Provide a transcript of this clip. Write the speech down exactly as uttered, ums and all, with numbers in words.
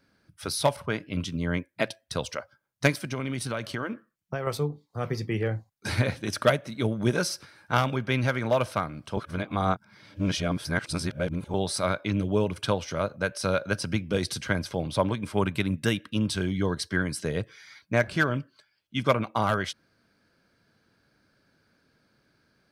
for software engineering at Telstra. Thanks for joining me today, Kieran. Hi, Russell. Happy to be here. It's great that you're with us. Um, we've been having a lot of fun talking with Netmar course uh, in the world of Telstra. That's a, that's a big beast to transform. So I'm looking forward to getting deep into your experience there. Now, Kieran, you've got an Irish